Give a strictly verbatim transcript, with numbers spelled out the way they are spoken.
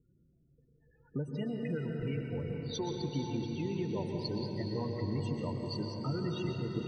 Lieutenant Colonel Pierpoint sought to give his junior officers and non-commissioned officers ownership of the